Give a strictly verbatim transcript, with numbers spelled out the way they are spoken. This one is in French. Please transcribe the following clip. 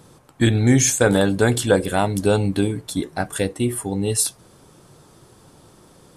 Une muge femelle d'un kilogramme donne d'œufs qui apprêtés fournissent